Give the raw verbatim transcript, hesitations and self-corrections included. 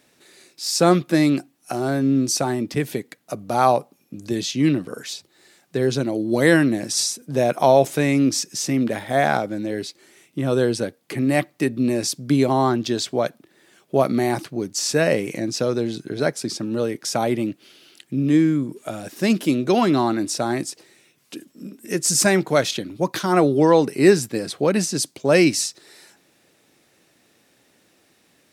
something unscientific about this universe. There's an awareness that all things seem to have, and there's, you know, there's a connectedness beyond just what what math would say. And so there's there's actually some really exciting new uh, thinking going on in science. It's the same question. What kind of world is this? What is this place